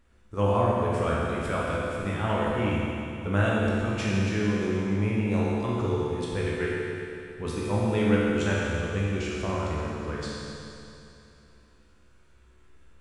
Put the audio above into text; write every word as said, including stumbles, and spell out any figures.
Though horribly frightened, he felt that for the hour he, the man with Cochinju, the menial uncle of his pedigree, was the only representative of English authority in the place.